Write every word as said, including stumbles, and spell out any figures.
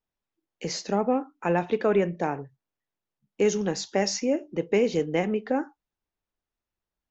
Es troba a l'Àfrica Oriental: és una espècie de peix endèmica